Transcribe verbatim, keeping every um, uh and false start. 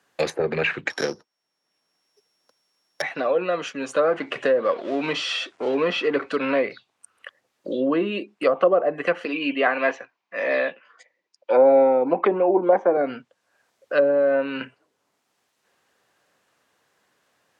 ما استخدمناش في الكتاب. احنا قلنا مش بنستخدمها في الكتابة ومش ومش إلكترونية ويعتبر قد كف الإيد، يعني مثلا آه آه ممكن نقول مثلا آم